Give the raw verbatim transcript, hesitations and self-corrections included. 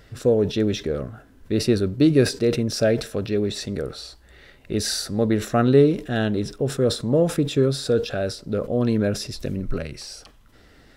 for a Jewish girl. This is the biggest dating site for Jewish singles. It's mobile-friendly and it offers more features such as the own email system in place.